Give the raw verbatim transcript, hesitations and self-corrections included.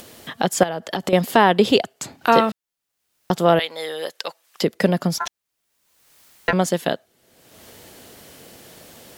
Att, så här, att, att det är en färdighet. Ja. Typ. Att vara i nuet och typ kunna koncentrera sig för att